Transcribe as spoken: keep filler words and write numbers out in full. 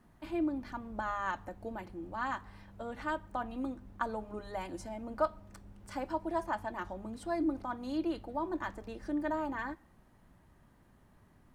ให้มึงทำบาปแต่กูหมายถึงว่าเออถ้าตอนนี้มึงอารมณ์รุนแรงอยู่ใช่ไหมมึงก็ใช้พระพุทธศาสนาของมึงช่วยมึงตอนนี้ดิกูว่ามันอาจจะดีขึ้นก็ได้นะ